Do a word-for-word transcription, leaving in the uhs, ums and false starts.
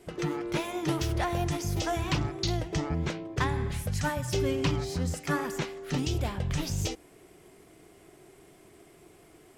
Der Luft eines Fremden, Angst, Schweiß, frisches Gras, Flieder, Piss.